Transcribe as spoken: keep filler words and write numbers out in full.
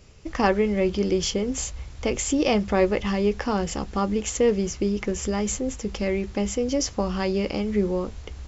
current regulations taxis and private hire cars are public service vehicles licensed to carry passengers for hire and reward